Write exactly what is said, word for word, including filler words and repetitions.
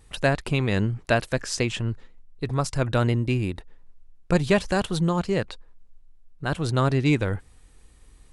That came in, that vexation, it must have done indeed. But yet that was not it. That was not it either.